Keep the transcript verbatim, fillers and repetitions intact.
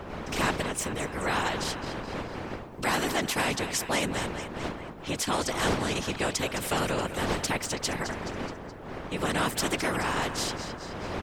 cabinets in their garage. Rather than trying to explain them, he told Emily he'd go take a photo of them and text it to her. He went off to the garage,